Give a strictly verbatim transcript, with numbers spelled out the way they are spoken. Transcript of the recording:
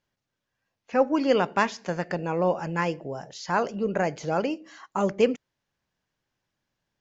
Feu bullir la pasta de caneló en aigua, sal i un raig d'oli al temps que s'escalfi.